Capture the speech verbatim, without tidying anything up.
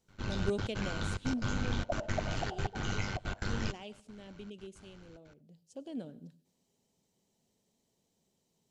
ng brokenness, hindi mo ma-appreciate yung life na binigay sa'yo ni Lord. So, ganun.